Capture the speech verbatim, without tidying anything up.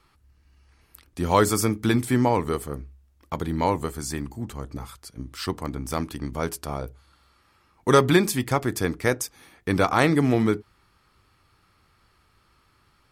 Die Häuser sind blind wie Maulwürfe, aber die Maulwürfe sehen gut heut Nacht im schuppernden, samtigen Waldtal. Oder blind wie Kapitän Kett in der eingemummelt